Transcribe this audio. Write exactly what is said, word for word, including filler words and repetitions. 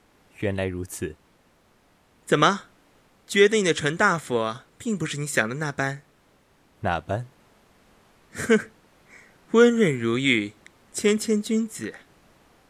原来如此。怎么，觉得你的陈大夫并不是你想的那般？哪般？哼，温润如玉，谦谦君子。